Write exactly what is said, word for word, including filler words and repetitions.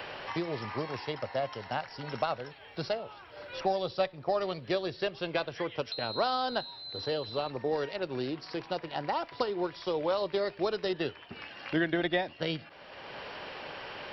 Field was in brutal shape, but that did not seem to bother DeSales. Scoreless second quarter when Gilly Simpson got the short touchdown run. DeSales is on the board, entered the lead, six nothing. And that play worked so well, Derek, what did they do? They're going to do it again. They